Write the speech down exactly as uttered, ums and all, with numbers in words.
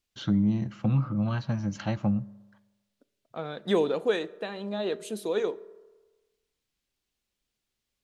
属于缝合吗？算是裁缝？呃，有的会，但应该也不是所有。